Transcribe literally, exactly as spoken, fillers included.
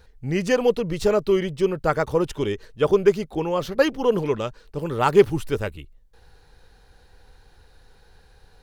নিজের মতো বিছানা তৈরির জন্য টাকা খরচ করে যখন দেখি কোনও আশাটাই পূরণ হল না, তখন রাগে ফুঁসতে থাকি।